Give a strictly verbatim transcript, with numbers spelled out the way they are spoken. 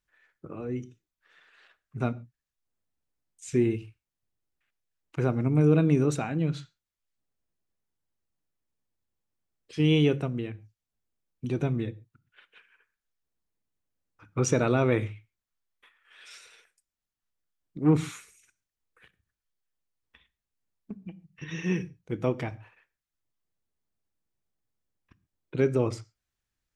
Ay, o sea, sí, pues a mí no me duran ni dos años. Sí, yo también, yo también. O será la B. Uf, te toca. Tres dos.